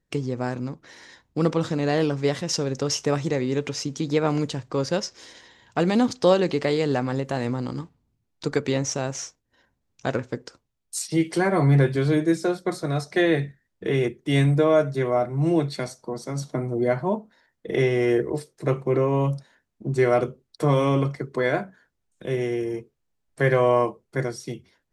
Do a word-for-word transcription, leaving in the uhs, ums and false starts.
que llevar, ¿no? Uno por lo general en los viajes, sobre todo si te vas a ir a vivir a otro sitio, lleva muchas cosas, al menos todo lo que caiga en la maleta de mano, ¿no? ¿Tú qué piensas al respecto? Sí, claro, mira, yo soy de estas personas que eh, tiendo a llevar muchas cosas cuando viajo. Eh, uf, procuro llevar todo lo que pueda, eh, pero, pero sí.